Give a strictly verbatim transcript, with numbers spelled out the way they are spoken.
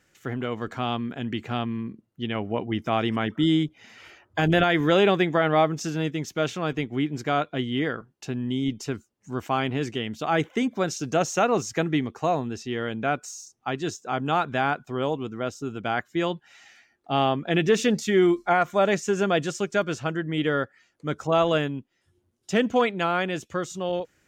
for him to overcome and become, you know, what we thought he might be. And then I really don't think Brian Robinson is anything special. I think Wheaton's got a year to need to refine his game. So I think once the dust settles, it's going to be McClellan this year. And that's, I just, I'm not that thrilled with the rest of the backfield. Um, in addition to athleticism, I just looked up his hundred meter McClellan. ten point nine is personal